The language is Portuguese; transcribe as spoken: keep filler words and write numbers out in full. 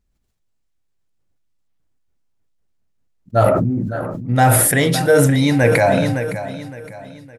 Na, na frente das meninas, cara.